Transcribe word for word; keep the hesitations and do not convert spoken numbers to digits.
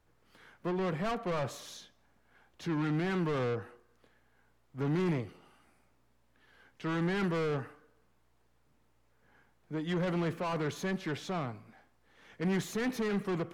But Lord, help us to remember the meaning, to remember that you, Heavenly Father, sent your Son, and you sent him for the